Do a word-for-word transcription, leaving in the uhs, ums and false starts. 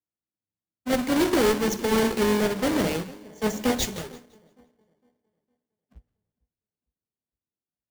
McGonigal was born in Winnipeg, Saskatchewan.